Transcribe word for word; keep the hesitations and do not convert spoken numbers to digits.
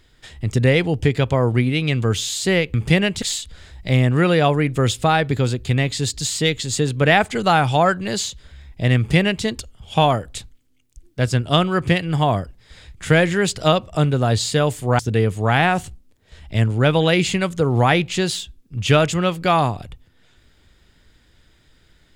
And today we'll pick up our reading in verse six, penitence, and really I'll read verse five because it connects us to six. It says, "But after thy hardness and impenitent heart," that's an unrepentant heart, "treasurest up unto thyself wrath, the day of wrath and revelation of the righteous judgment of God."